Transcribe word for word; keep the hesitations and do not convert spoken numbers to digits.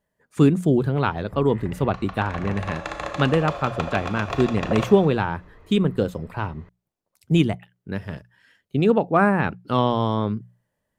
ฟื้นฟูทั้งหลายแล้วก็รวมถึงสวัสดิการเนี่ยนะฮะมันได้รับความสนใจมากขึ้นเนี่ยในช่วงเวลาที่มันเกิดสงครามนี่แหละนะฮะทีนี้ก็บอกว่าเอ่อ